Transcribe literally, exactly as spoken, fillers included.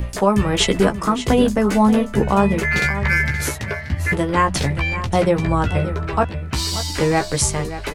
Former should be accompanied by one or two other people, the latter by their mother or they represent